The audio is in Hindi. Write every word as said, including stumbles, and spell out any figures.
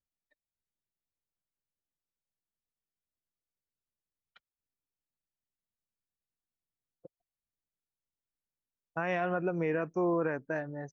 हाँ यार, मतलब मेरा तो रहता है, मैं